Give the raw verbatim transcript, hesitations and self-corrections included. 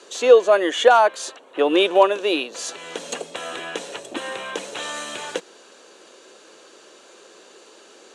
Seals on your shocks, you'll need one of these.